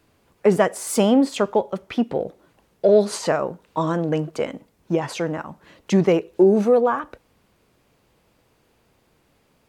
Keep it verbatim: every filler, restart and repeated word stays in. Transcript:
Is that same circle of people also on LinkedIn? Yes or no? Do they overlap?